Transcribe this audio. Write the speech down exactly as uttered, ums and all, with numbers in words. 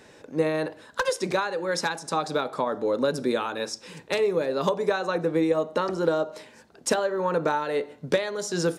Man, I'm just a guy that wears hats and talks about cardboard, let's be honest. Anyways, I hope you guys liked the video. Thumbs it up. Tell everyone about it. Banlist is a